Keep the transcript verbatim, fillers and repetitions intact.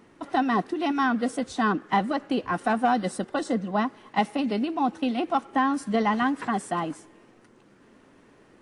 fortement tous les membres de cette Chambre à voter en faveur de ce projet de loi afin de démontrer l'importance de la langue française.